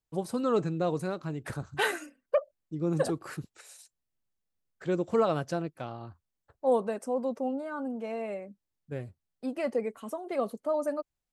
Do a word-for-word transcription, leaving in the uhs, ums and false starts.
법 손으로 된다고 생각하니까 이거는 조금 그래도 콜라가 낫지 않을까. 어, 네, 저도 동의하는 게 네. 이게 되게 가성비가 좋다고 생각.